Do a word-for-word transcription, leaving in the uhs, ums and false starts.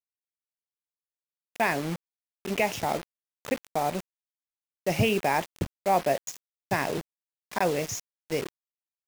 Llawn, Ungellog, Chwitffordd, Deheubarth, Roberts, Llaw, Powys, Dduw.